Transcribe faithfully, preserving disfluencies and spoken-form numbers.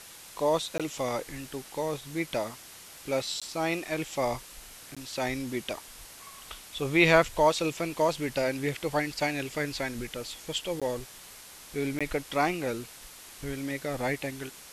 cos alpha into cos beta plus sin alpha and sin beta. So we have cos alpha and cos beta, and we have to find sin alpha and sin beta. So first of all, we will make a triangle. We will make a right angle